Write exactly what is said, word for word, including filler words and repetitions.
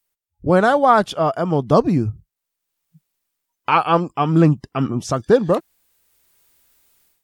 when I watch uh, M L W, I, I'm I'm linked. I'm, I'm sucked in, bro.